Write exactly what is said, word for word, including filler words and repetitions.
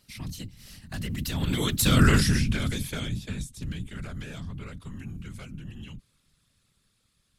chantier a débuté en août. Le juge de référé a estimé que la maire de la commune de Val-de-Mignon